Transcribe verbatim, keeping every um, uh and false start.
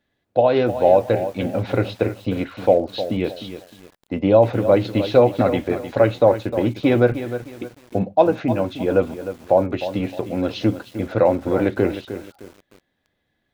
Baie water en infrastruktuur val steeds. Die D A verwys die saak na die Vrystaatse wetgewer om alle finansiële wanbestuur te ondersoek en verantwoordelikes